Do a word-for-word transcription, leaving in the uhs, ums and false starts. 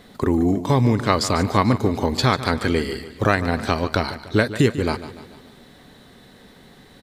รู้ข้อมูลข่าวสารความมั่นคงของชาติทางทะเลรายงานข่าวอากาศและเทียบเวลา